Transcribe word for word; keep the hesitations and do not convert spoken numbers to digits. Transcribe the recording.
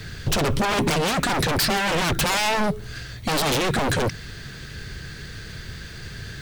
to the point that you can control your tongue is as you can control